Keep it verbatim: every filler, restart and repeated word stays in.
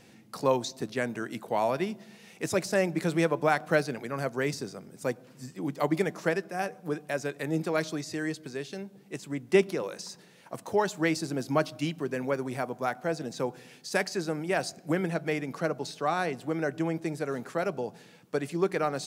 close to gender equality. It's like saying because we have a black president, we don't have racism. It's like, are we going to credit that with, as a, an intellectually serious position? It's ridiculous. Of course, racism is much deeper than whether we have a black president. So sexism, yes, women have made incredible strides. Women are doing things that are incredible. But if you look at on a